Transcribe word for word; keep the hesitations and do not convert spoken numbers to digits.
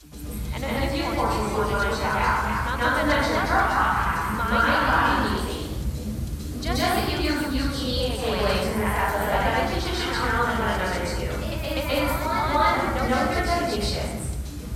And a few forces wanted to check out, not to mention Turtle might be easy. Just a few few key takeaways from this episode that I think you should turn on another two. It's one, no expectations.